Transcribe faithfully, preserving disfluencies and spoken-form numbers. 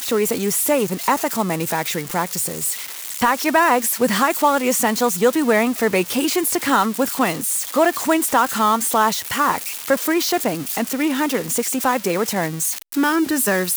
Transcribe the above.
factories that use safe and ethical manufacturing practices. Pack your bags with high-quality essentials you'll be wearing for vacations to come with Quince. Go to quince.com slash pack for free shipping and three sixty-five day returns. Mom deserves